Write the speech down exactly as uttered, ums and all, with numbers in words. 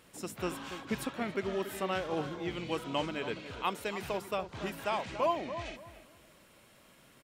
Sisters, who took home big awards tonight or who even was nominated. I'm Sammy Sosa. Peace out. Boom!